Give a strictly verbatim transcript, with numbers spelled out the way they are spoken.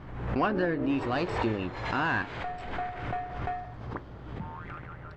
What are these lights doing? Ah.